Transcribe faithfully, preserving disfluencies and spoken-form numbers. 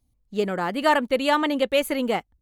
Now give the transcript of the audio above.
என்னோட அதிகாரம் தெரியாம நீங்க பேசுறீங்க.